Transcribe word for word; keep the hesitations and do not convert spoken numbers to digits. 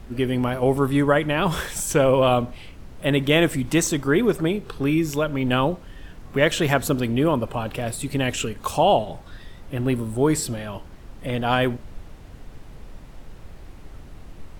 I'm giving my overview right now. So, um, and again, if you disagree with me, please let me know. We actually have something new on the podcast. You can actually call and leave a voicemail, and I